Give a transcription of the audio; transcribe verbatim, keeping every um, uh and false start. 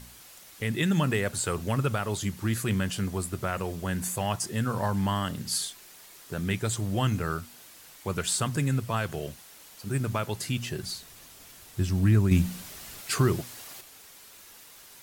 And in the Monday episode, one of the battles you briefly mentioned was the battle when thoughts enter our minds that make us wonder whether something in the Bible, something the Bible teaches, is really true.